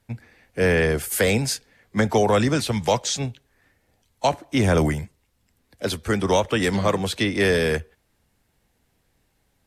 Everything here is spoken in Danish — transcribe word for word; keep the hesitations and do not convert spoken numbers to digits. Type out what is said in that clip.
øh, fans, men går du alligevel som voksen op i Halloween? Altså pynter du op derhjemme, har du måske... Øh,